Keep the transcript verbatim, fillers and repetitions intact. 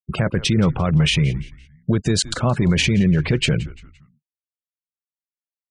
Cappuccino Pod Machine. With this coffee machine in your kitchen,